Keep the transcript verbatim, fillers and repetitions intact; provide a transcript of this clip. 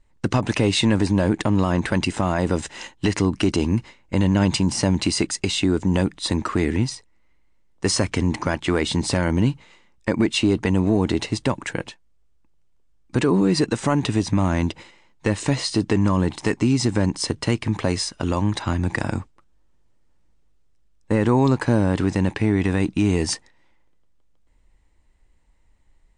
The publication of his note on line twenty-five of Little Gidding in a nineteen seventy-six issue of Notes and Queries. The second graduation ceremony, at which he had been awarded his doctorate. But always at the front of his mind there festered the knowledge that these events had taken place a long time ago. They had all occurred within a period of eight years.